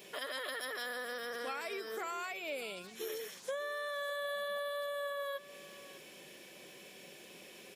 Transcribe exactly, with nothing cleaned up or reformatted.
Why are you crying?